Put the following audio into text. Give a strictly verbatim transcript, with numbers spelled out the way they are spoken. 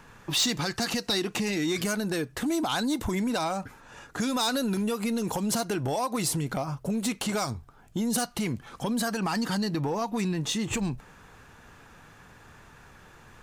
없이 발탁했다 이렇게 얘기하는데 틈이 많이 보입니다. 그 많은 능력 있는 검사들 뭐 하고 있습니까? 공직기강, 인사팀, 검사들 많이 갔는데 뭐 하고 있는지 좀